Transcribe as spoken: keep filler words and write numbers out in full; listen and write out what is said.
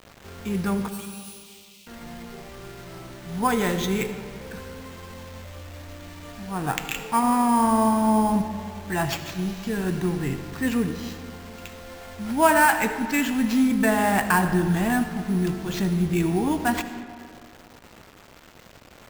et donc voyager, voilà, en plastique doré, très joli. Voilà, écoutez, je vous dis ben, à demain pour une prochaine vidéo. Parce